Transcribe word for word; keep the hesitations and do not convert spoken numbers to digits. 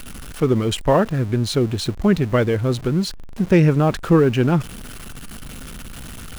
for the most part, have been so disappointed by their husbands that they have not courage enough.